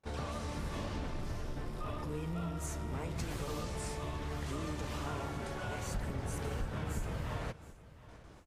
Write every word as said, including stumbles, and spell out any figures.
Gwyn's mighty boats ruled upon western space.